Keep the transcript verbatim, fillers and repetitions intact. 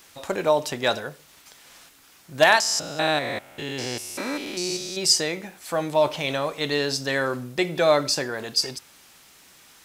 put it all together. That's uh, e-cig from Volcano. It is their big dog cigarette. It's, it's